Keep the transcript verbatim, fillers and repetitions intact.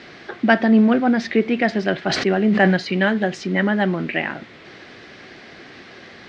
Va tenir molt bones crítiques des del Festival Internacional del Cinema de Mont-real.